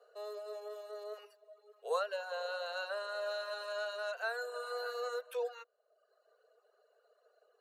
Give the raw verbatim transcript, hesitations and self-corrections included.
ولا أنتم